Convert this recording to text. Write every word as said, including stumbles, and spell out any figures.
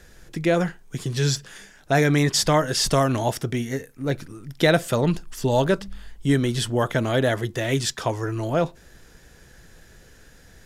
together. We can just, like, I mean, it's start it's starting off to be it, like, get it filmed, vlog it. You and me just working out every day, just covered in oil.